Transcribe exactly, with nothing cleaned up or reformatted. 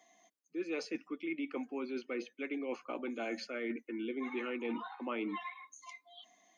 This acid quickly decomposes by splitting off carbon dioxide and leaving behind an amine.